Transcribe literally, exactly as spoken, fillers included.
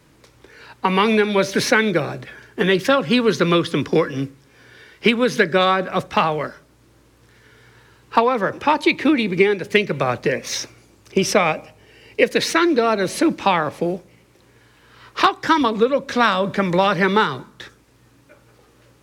Among them was the sun god, and they felt he was the most important. He was the god of power. However, Pachacuti began to think about this. He thought, if the sun god is so powerful, how come a little cloud can blot him out?